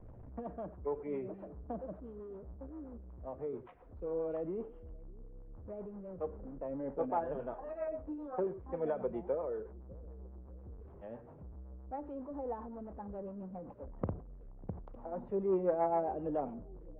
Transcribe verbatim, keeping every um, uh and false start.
Cookie. Okay. So, ready? Ready na. So, timer po na. na. So, simula ba dito or? Yes? Pero feeling ko kailangan mo natanggalin yung headset. Actually, uh, ano lang.